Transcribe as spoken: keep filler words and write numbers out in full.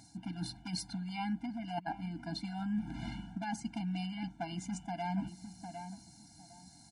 que los estudiantes de la educación básica y media del país estarán, estarán